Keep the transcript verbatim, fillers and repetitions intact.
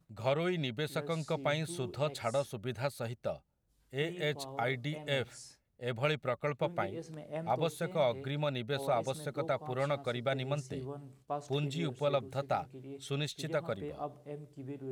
ଘରୋଇ ନିବେଶକଙ୍କ ପାଇଁ ସୁଧ ଛାଡ଼ ସୁବିଧା ସହିତ A H I D F ଏଭଳି ପ୍ରକଳ୍ପ ପାଇଁ ଆବଶ୍ୟକ ଅଗ୍ରୀମ ନିବେଶ ଆବଶ୍ୟକତା ପୂରଣ କରିବା ନିମନ୍ତେ ପୁଞ୍ଜି ଉପଲବ୍ଧତା ସୁନିଶ୍ଚିତ କରିବ ।